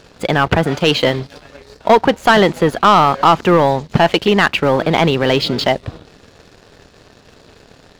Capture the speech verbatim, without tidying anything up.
in our presentation. Awkward silences are, after all, perfectly natural in any relationship.